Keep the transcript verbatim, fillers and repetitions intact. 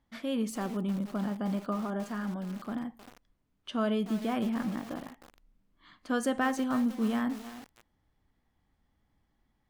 خیلی صبوری می کند و نگاه ها را تحمل می کند. چاره دیگری هم ندارد. تازه بعضی ها می گویند